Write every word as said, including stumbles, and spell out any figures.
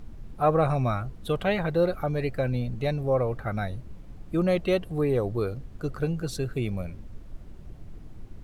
आब्राहामा जथाय हादोर आमेरिकानि डेनवरआव थानाय यूनाइटेड वेआवबो गोख्रों गोसो होयोमोन।